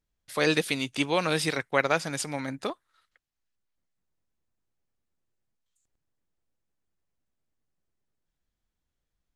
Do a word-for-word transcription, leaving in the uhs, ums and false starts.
Fue el definitivo, no sé si recuerdas en ese momento.